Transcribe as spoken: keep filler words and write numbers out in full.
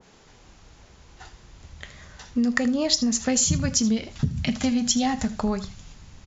Ну конечно, спасибо тебе, это ведь я такой.